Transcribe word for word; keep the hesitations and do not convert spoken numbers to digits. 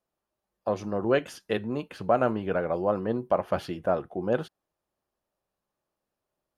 Els noruecs ètnics van emigrar gradualment per facilitar el comerç.